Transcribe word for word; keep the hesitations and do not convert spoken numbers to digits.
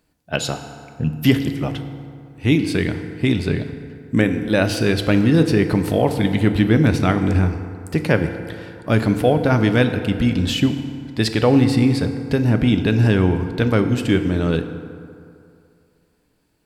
Altså, den er virkelig flot. Helt sikkert, helt sikkert. Men lad os springe videre til komfort, fordi vi kan blive ved med at snakke om det her. Det kan vi. Og i komfort, der har vi valgt at give bilen syv. Det skal dog lige siges, at den her bil, den, havde jo, den var jo udstyret med noget